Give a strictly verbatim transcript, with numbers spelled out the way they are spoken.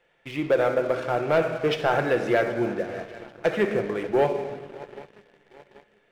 ژی بەرامبەر بە خانمان هێشتا هەر لە زیادبووندا. ئەکرێ پێم بڵێی بۆ؟